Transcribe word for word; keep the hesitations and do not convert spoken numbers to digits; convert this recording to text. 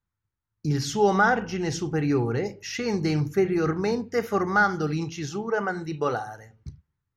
Il suo margine superiore scende inferiormente formando l'incisura mandibolare.